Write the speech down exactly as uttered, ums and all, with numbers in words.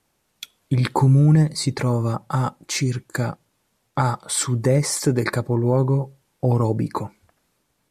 Il comune si trova a circa a sud-est del capoluogo Orobico.